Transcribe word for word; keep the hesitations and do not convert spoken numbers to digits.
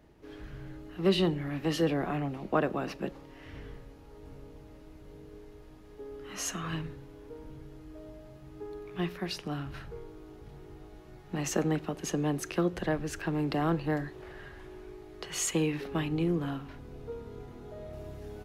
A vision or a visitor, I don't know what it was, but I saw him. My first love. And I suddenly felt this immense guilt that I was coming down here to save my new love.